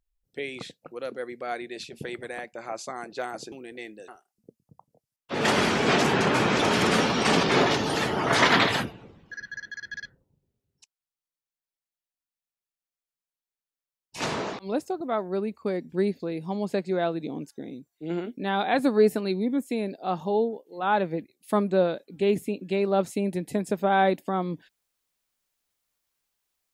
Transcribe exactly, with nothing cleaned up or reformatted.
Peace. What up, everybody? This your favorite actor, Hassan Johnson, tuning in to Let's talk about really quick, briefly, homosexuality on screen. Mm-hmm. Now, as of recently, we've been seeing a whole lot of it, from the gay scene, gay love scenes intensified, from